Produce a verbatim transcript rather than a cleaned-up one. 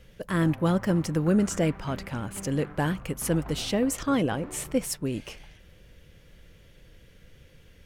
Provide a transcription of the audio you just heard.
And welcome to the Women's Day podcast, a look back at some of the show's highlights this week.